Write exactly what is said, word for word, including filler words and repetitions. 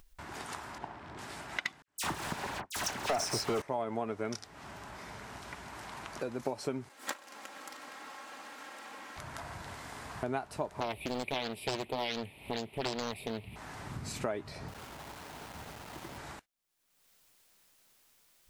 Practice with applying one of them at the bottom, and that top half you can again see the grain running pretty nice and straight.